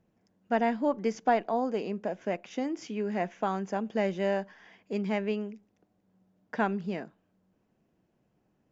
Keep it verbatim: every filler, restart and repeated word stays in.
But I hope despite all the imperfections you have found some pleasure in having come here.